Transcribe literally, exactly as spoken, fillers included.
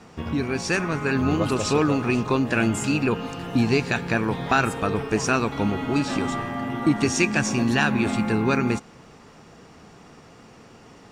Y reservas del mundo solo un rincón tranquilo y dejas caer los párpados pesados como juicios y te secas sin labios y te duermes